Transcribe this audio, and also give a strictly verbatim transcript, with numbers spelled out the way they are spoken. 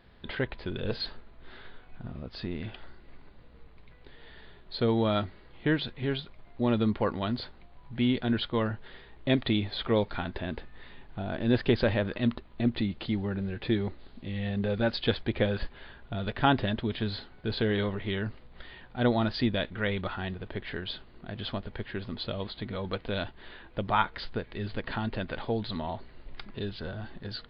the trick to this. Uh, let's see. So uh, here's here's one of the important ones: b underscore empty scroll content. Uh, in this case, I have the empt empty keyword in there too, and uh, that's just because uh, the content, which is this area over here, I don't want to see that gray behind the pictures. I just want the pictures themselves to go, but the the box that is the content that holds them all is uh, is